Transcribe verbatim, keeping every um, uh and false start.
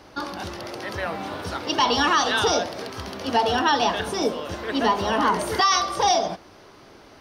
一百零二号一次，一百零二号两次，一百零二号三次。